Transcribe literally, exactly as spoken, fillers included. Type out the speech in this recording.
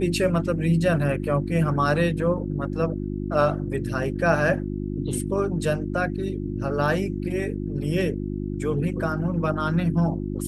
पीछे मतलब रीजन है, क्योंकि हमारे जो मतलब अ, विधायिका है जी। उसको जनता की भलाई के लिए जो भी कानून बनाने हों